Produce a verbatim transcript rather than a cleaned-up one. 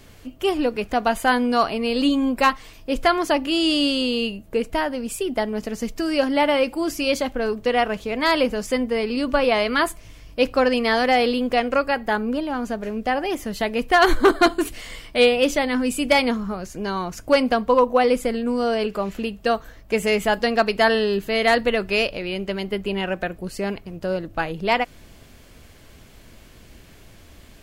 ¿Qué es lo que está pasando en el Inca? Estamos aquí, que está de visita en nuestros estudios, Lara De Cusi. Ella es productora regional, es docente del I U P A y además es coordinadora del Inca en Roca. También le vamos a preguntar de eso, ya que estamos. eh, ella nos visita y nos, nos cuenta un poco cuál es el nudo del conflicto que se desató en Capital Federal, pero que evidentemente tiene repercusión en todo el país. Lara.